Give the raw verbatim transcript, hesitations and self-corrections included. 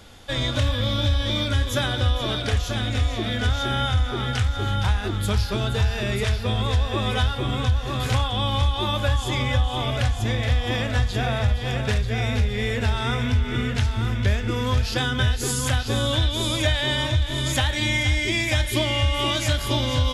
حتی شده یه بارم خواب زیارت نجف ببینم بنوشم از سبوی سریع توز خوب